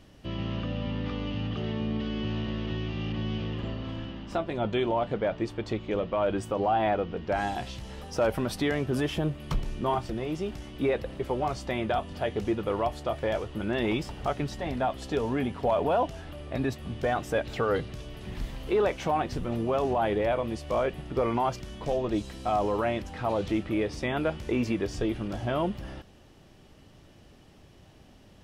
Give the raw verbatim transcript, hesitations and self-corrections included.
Something I do like about this particular boat is the layout of the dash. So from a steering position, nice and easy, yet if I want to stand up to take a bit of the rough stuff out with my knees, I can stand up still really quite well and just bounce that through. Electronics have been well laid out on this boat. We've got a nice quality uh, Lowrance colour G P S sounder, easy to see from the helm.